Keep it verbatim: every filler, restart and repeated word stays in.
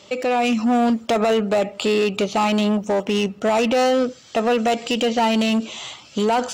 लेकर आई हूँ double bed की डिजाइनिंग, वो भी ब्राइडल डबल बेड की डिजाइनिंग। लक्स